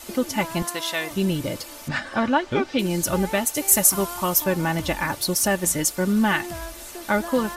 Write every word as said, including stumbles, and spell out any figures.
little tech into the show if you need it. I would like your opinions on the best accessible password manager apps or services for a Mac. I recall a